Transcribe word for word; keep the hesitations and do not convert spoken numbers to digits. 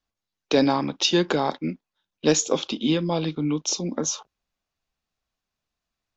Der Name Tiergarten lässt auf die ehemalige Nutzung als